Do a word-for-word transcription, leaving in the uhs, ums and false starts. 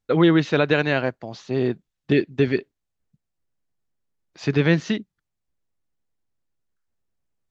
Oui, oui, c'est la dernière réponse. C'est des, des- c'est des Vinci?